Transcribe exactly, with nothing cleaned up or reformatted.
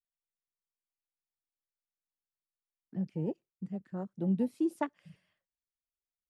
OK, d'accord. Donc deux filles, ça